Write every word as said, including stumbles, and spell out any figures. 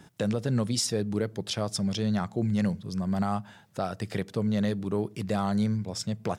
Tenhle ten nový svět bude potřebovat samozřejmě nějakou měnu. To znamená, ta, ty kryptoměny budou ideálním vlastně